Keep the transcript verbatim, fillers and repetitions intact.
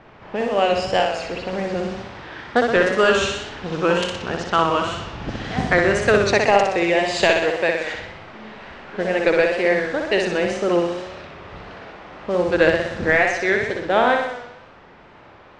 We have a lot of steps for some reason. Look, there's a bush. There's a bush. Nice tall bush. Alright, let's go check out the uh, shed real quick. We're going to go back here. Look, there's a nice little, little bit of grass here for the dog.